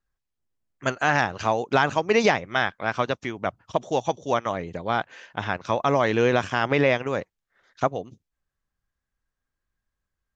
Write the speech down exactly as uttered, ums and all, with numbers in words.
มันอาหารเขาร้านเขาไม่ได้ใหญ่มากนะเขาจะฟิลแบบครอบครัวครอบครัวหน่อยแต่ว่าอาหารเขาอร่อยเลยราคาไม่แรงด้วยครับผม